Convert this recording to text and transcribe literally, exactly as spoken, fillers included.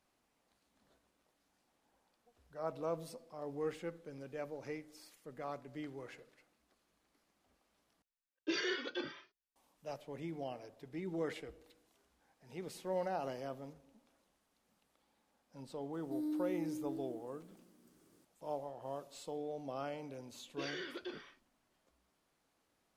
God loves our worship, and the devil hates for God to be worshipped. That's what he wanted, to be worshipped. And he was thrown out of heaven. And so we will praise the Lord with all our heart, soul, mind, and strength.